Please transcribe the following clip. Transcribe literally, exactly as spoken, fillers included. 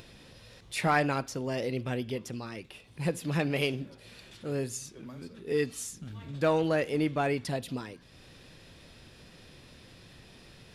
try not to let anybody get to Mike. That's my main. It's, it's don't let anybody touch Mike.